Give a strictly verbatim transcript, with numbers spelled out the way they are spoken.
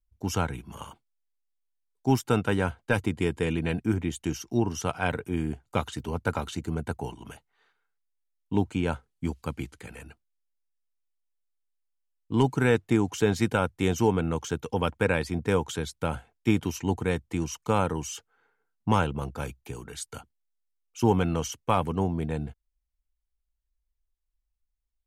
Kusarimaa. Kustantaja Tähtitieteellinen yhdistys Ursa ry kaksituhattakaksikymmentäkolme. Lukija Jukka Pitkänen. Lucretiuksen sitaattien suomennokset ovat peräisin teoksesta Titus Lucretius Carus maailmankaikkeudesta. Suomennos Paavo Numminen.